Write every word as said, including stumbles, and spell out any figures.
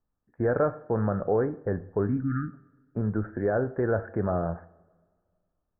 Tierras forman hoy el polígono industrial de Las Quemadas.